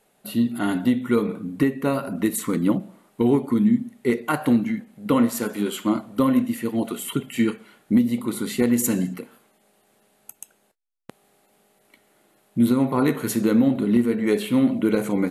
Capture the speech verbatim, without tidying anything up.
un diplôme d'état d'aide-soignant reconnu et attendu dans les services de soins, dans les différentes structures médico-sociales et sanitaires. Nous avons parlé précédemment de l'évaluation de la formation.